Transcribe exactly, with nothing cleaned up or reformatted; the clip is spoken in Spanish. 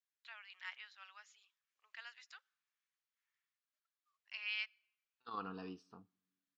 Extraordinarios o algo así. ¿Nunca la has visto? Eh, No, no la he visto.